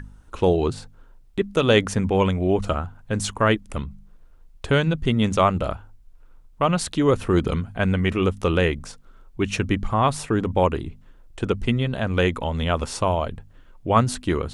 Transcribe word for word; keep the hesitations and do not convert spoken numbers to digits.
Claws. Dip the legs in boiling water and scrape them. Turn the pinions under. Run a skewer through them and the middle of the legs, which should be passed through the body, to the pinion and leg on the other side. One skewer